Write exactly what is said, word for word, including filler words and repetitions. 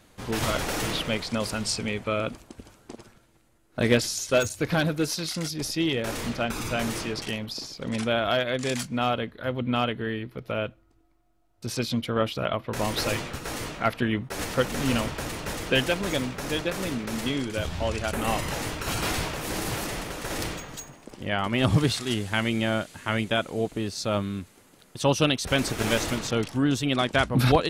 which makes no sense to me, but I guess that's the kind of decisions you see uh, from time to time in C S games. I mean, that I, I did not, I would not agree with that decision to rush that upper bomb site after you, you know, they're definitely gonna, they definitely knew that Poly had an op. Yeah, I mean, obviously having uh, having that orb is um, it's also an expensive investment. So cruising it like that, but what